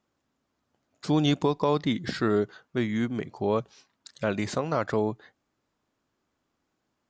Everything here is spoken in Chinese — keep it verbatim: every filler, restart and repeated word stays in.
朱尼珀高地是位于美国亚利桑那州